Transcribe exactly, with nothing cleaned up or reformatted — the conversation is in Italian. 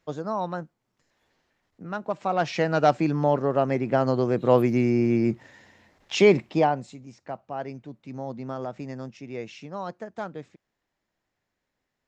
cose, no, ma manco a fare la scena da film horror americano dove provi di cerchi anzi di scappare in tutti i modi, ma alla fine non ci riesci. No, è t- tanto è fi-